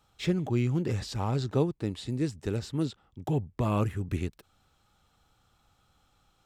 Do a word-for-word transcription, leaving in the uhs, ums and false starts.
شن گوئی ہُند احساس گوٚو تمہِ سٕندِس دِلس منز گۄب بار ہیُو بِہِتھ ۔